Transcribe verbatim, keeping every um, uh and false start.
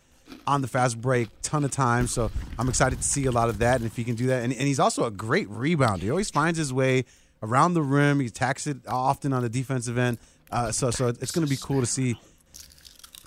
on the fast break ton of times, so I'm excited to see a lot of that, and if he can do that. And, and he's also a great rebounder. He always finds his way around the rim. He attacks it often on the defensive end, uh, so so it's going to be cool to see